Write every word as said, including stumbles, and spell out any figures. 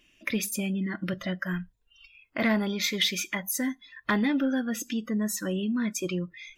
крестьянина-батрака. Рано лишившись отца, она была воспитана своей матерью,